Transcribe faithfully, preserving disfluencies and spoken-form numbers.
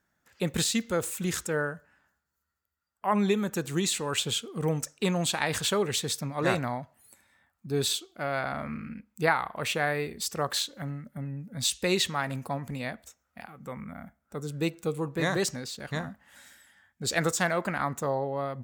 In principe vliegt er unlimited resources rond in onze eigen solar system alleen ja. al. Dus um, ja, als jij straks een, een, een space mining company hebt, ja, dan uh, dat is big, dat wordt big ja. business, zeg ja. maar. Dus, en dat zijn ook een aantal uh,